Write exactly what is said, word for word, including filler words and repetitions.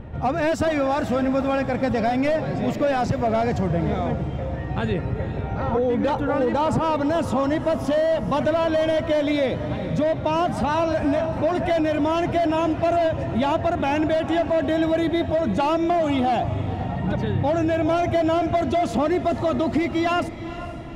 अब ऐसा ही व्यवहार सोनीपत वाले करके दिखाएंगे, उसको यहाँ से भगा के छोड़ेंगे। हाँ जी, हुड्डा साहब ने सोनीपत से बदला लेने के लिए जो पाँच साल पुल के निर्माण के नाम पर यहाँ पर बहन बेटियों को डिलीवरी भी पुल जाम में हुई है, पुल निर्माण के नाम पर जो सोनीपत को दुखी किया,